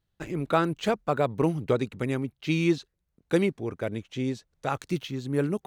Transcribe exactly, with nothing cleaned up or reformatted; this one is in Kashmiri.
کیٛاہ امکان چھا پگاہ برٛونٛہہ دۄدٕکۍ بَنیمٕتۍ چیٖز, کٔمی پوٗرٕ کرنٕکۍ چیٖز, طاقتی چیٖز مِلنُک؟